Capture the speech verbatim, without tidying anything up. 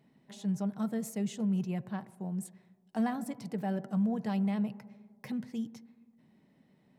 on other social media platforms allows it to develop a more dynamic, complete,